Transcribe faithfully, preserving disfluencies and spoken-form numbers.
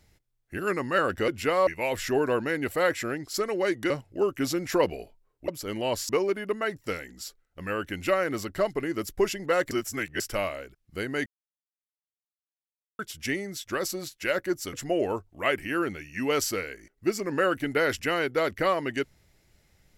Here in America, job we've offshored our manufacturing, sent away good work is in trouble, and lost ability to make things. American Giant is a company that's pushing back its neck tide. They make shirts, jeans, dresses, jackets, and much more right here in the U S A. Visit American Giant dot com and get